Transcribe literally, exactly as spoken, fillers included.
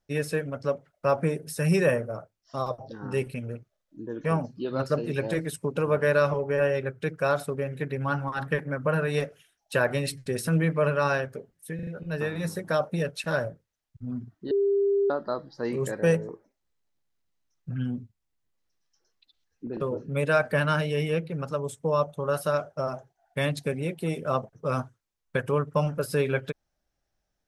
ये से मतलब काफी सही रहेगा, आप हाँ देखेंगे। क्यों? बिल्कुल, ये बात मतलब सही है। इलेक्ट्रिक स्कूटर वगैरह हो गया या इलेक्ट्रिक कार्स हो गए, इनकी डिमांड मार्केट में बढ़ रही है, चार्जिंग स्टेशन भी बढ़ रहा है, तो उसी नजरिए से हाँ काफी अच्छा है। हम्म, ये बात आप सही तो उस कह पे रहे हो। हम्म, तो बिल्कुल। मेरा कहना है यही है कि मतलब उसको आप थोड़ा सा कैच करिए कि आप पेट्रोल पंप से इलेक्ट्रिक